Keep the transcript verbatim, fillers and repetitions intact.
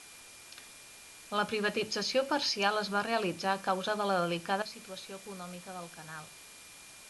La privatització parcial es va realitzar a causa de la delicada situació econòmica del canal.